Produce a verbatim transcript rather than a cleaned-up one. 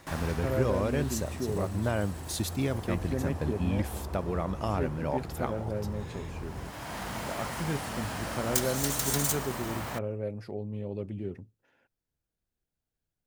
över rörelsen så vårt nervsystem kan till exempel lyfta våran arm rakt framåt. Aksi de sıkıntı. Karar vermeyi bulunca da doğru karar vermiş olmaya olabiliyorum.